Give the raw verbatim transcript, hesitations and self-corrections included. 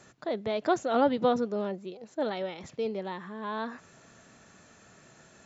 quite bad cause a lot of people also don't know what is it so like when I explain they like !huh!